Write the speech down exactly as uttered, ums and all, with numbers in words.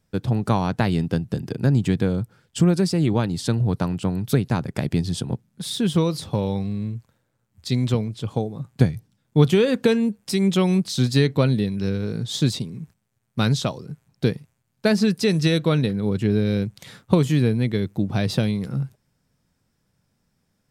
的通告啊、代言等等的。那你觉得除了这些以外，你生活当中最大的改变是什么？是说从金钟之后吗？对，我觉得跟金钟直接关联的事情蛮少的，对。但是间接关联的，我觉得后续的那个骨牌效应啊，